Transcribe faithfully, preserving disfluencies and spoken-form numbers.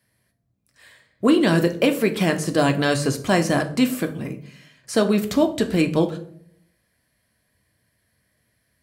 We know that every cancer diagnosis plays out differently, so we've talked to people